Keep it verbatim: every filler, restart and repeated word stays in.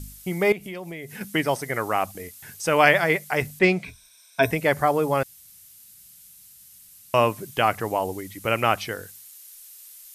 He may heal me, but he's also going to rob me. So I, I, I think I think I probably want to of Doctor Waluigi, but I'm not sure.